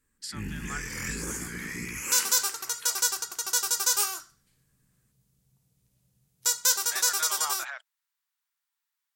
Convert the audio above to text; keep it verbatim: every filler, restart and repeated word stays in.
Something like this.